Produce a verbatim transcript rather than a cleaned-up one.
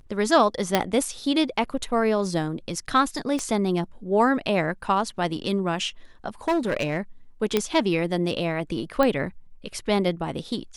The result is that this heated equatorial zone is constantly sending up warm air caused by the inrush of colder air, which is heavier than the air at the equator, expanded by the heat.